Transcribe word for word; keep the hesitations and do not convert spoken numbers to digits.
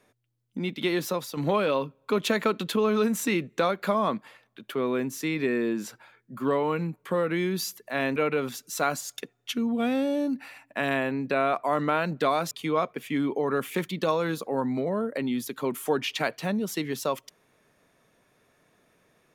You need to get yourself some oil. Go check out detour linseed dot com. Detour Linseed is grown, produced, and out of Saskatchewan. And uh, Armand Doss, queue up. If you order fifty dollars or more and use the code Forge Chat ten, you'll save yourself